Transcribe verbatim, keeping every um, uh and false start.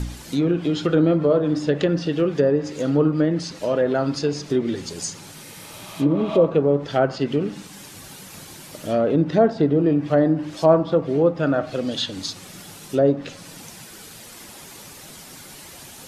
you will you should remember in second schedule there is emoluments or allowances privileges. We will talk about third schedule. Uh, in third schedule you will find forms of oath and affirmations like